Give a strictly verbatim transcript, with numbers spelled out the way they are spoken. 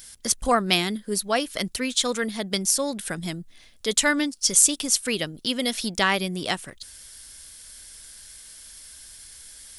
This poor man, whose wife and three children had been sold from him, determined to seek his freedom even if he died in the effort.